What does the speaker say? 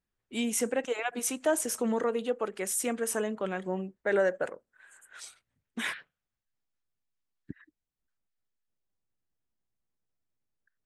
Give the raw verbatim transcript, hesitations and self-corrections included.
Y siempre que llega visitas es como un rodillo porque siempre salen con algún pelo de perro.